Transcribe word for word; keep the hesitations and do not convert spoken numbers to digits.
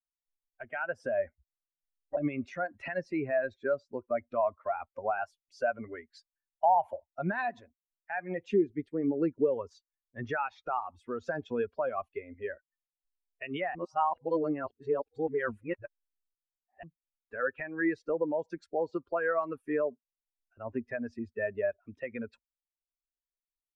I gotta say, I mean, Trent, Tennessee has just looked like dog crap the last seven weeks. Awful. Imagine having to choose between Malik Willis and Josh Dobbs for essentially a playoff game here. And yet, Derrick Henry is still the most explosive player on the field. I don't think Tennessee's dead yet. I'm taking a